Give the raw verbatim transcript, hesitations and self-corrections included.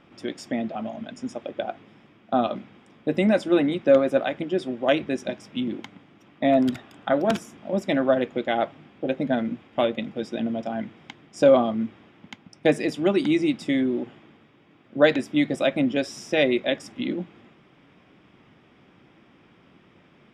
to expand D O M elements and stuff like that. Um, the thing that's really neat though is that I can just write this XView, and I was I was going to write a quick app, but I think I'm probably getting close to the end of my time. So um, because it's really easy to write this view, because I can just say XView,